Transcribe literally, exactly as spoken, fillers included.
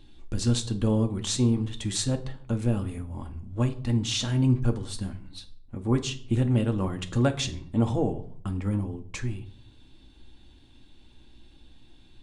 possessed a dog which seemed to set a value on white and shining pebble stones, of which he had made a large collection in a hole under an old tree.